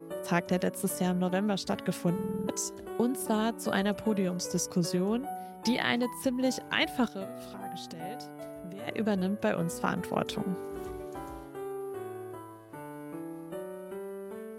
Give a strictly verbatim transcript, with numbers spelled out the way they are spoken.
Tag, der letztes Jahr im November stattgefunden hat. Und zwar zu einer Podiumsdiskussion, die eine ziemlich einfache Frage stellt: Wer übernimmt bei uns Verantwortung?